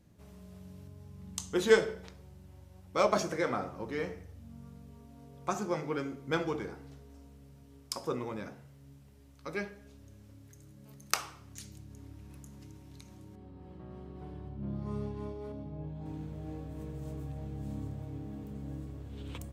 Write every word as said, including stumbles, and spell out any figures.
Monsieur, bah, on passe très mal, ok? Passez pour le même côté. Après, nous connaissons. Ok?